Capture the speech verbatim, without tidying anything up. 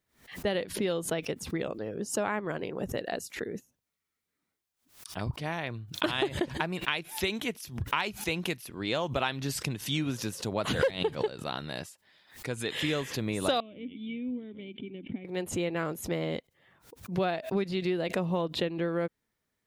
that it feels like it's real news. So I'm running with it as truth. Okay. I I mean, I think it's I think it's real, but I'm just confused as to what their angle is on this. Because it feels to me like... So if you were making a pregnancy announcement, what would you do, like a whole gender